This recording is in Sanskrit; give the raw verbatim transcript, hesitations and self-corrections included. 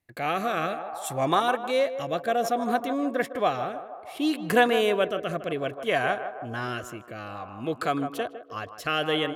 काः स्वमार्गे अवकरसंहतिं दृष्ट्वा शीघ्रमेव ततः परिवर्त्य नासिकां मुखं च आच्छादयन्।